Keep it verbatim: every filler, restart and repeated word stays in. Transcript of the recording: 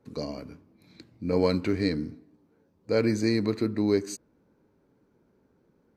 God. Now unto him that is able to do exceedingly